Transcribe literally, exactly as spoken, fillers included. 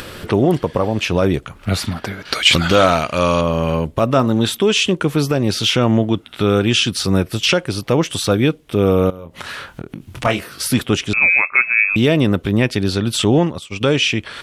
Это ООН по правам человека. Рассматривает, точно. Да. По данным источников, издания США могут решиться на этот шаг из-за того, что Совет, по их, с их точки зрения, влияние на принятие резолюции ООН, осуждающей